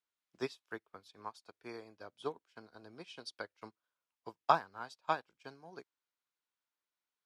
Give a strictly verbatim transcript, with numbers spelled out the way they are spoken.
This frequency must appear in the absorption and emission spectrum of ionized hydrogen molecules.